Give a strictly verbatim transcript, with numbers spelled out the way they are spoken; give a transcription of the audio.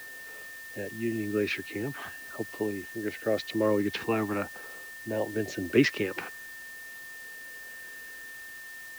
at Union Glacier Camp. Hopefully, fingers crossed, tomorrow we get to fly over to Mount Vinson Base Camp.